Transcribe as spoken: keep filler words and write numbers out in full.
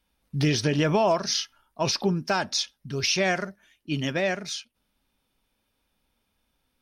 Des de llavors, els comtats d'Auxerre i Nevers